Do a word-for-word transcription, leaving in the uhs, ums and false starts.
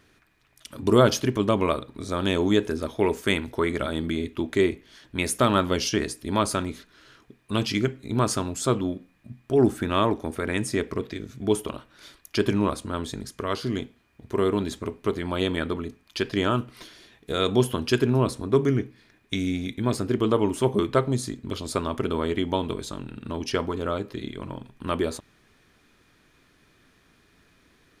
brojač triple-double za one uvjete za Hall of Fame koji igra N B A two K mi je stan na dvadeset šest. Ima sam ih, znači ima sam sad u polufinalu konferencije protiv Bostona. četiri nula smo, ja mislim, ih sprašili. U prvoj rundi smo protiv Miamija dobili četiri jedan. Boston četiri nula smo dobili i imao sam triple-double u svakoj utakmici. Baš sam sad napredovao i reboundove sam naučio bolje raditi i ono, nabija sam.